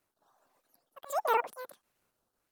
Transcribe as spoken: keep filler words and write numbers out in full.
Покажи дорогу в театр.